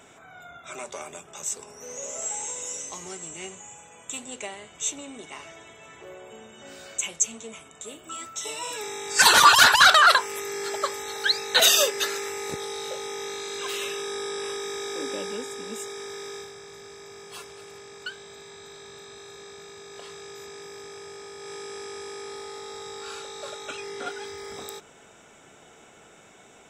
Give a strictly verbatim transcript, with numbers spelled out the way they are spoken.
하나도 안 아파서. 어머니는 끼니가 힘입니다. 잘 챙긴 한 끼.